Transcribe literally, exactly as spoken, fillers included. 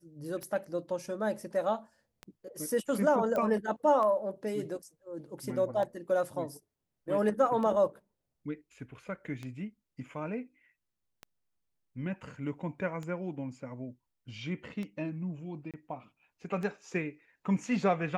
des obstacles dans ton chemin, et cetera. Oui. Ces Mais choses-là, on ne pourtant, les a pas en pays oui, d'Occ- oui, voilà. occidental tel que la Oui, France, mais on oui, les a c'est au pour, Maroc. oui, c'est pour ça que j'ai dit, il fallait mettre le compteur à zéro dans le cerveau. J'ai pris un nouveau départ. C'est-à-dire, c'est comme si j'avais